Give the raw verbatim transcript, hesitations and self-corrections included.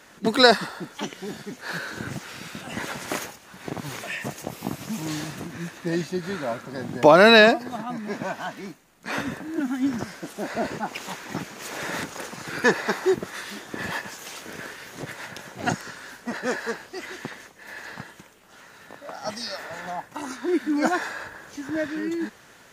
Boucle. Değişecek artık evde. Bana ne? Hadi ya Allah. Çizmedi.